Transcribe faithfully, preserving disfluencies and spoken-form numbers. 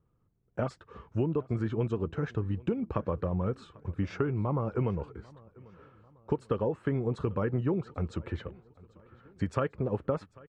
Erst wunderten sich unsere Töchter, wie dünn Papa damals und wie schön Mama immer noch ist. Kurz darauf fingen unsere beiden Jungs an zu kichern. Sie zeigten auf das,